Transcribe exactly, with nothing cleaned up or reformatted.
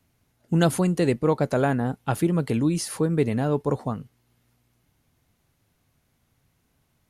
Una fuente de pro-catalana afirma que Luis fue envenenado por Juan.